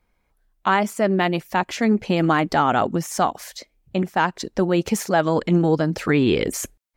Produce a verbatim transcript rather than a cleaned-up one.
I S M manufacturing P M I data was soft, in fact, the weakest level in more than three years.